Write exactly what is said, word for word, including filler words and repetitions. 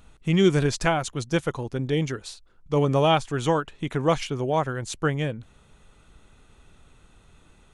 He knew that his task was difficult and dangerous, though in the last resort he could rush to the water and spring in.